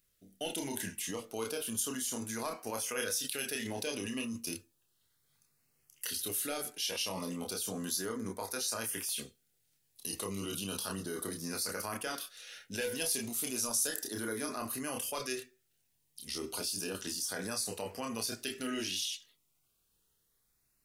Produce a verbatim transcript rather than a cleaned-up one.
ou entomoculture pourrait être une solution durable pour assurer la sécurité alimentaire de l'humanité. Christophe Lave, chercheur en alimentation au Muséum, nous partage sa réflexion. Et comme nous le dit notre ami de Covid dix-neuf cent quatre-vingt-quatre, l'avenir c'est de bouffer des insectes et de la viande imprimée en trois D. Je précise d'ailleurs que les Israéliens sont en pointe dans cette technologie.